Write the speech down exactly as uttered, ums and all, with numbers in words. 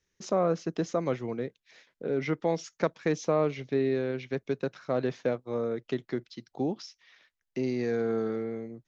Ça, c'était ça ma journée. Euh, je pense qu'après ça, je vais, euh, je vais peut-être aller faire euh, quelques petites courses. Et euh,